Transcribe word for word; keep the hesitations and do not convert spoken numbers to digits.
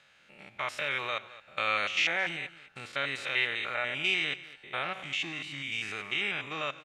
поставила э, чай, стали стояли хранили, и она включилась телевизор. Время было